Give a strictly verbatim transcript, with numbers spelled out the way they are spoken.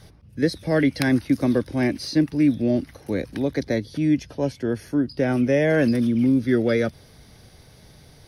This party time cucumber plant simply won't quit. Look at that huge cluster of fruit down there, and then you move your way up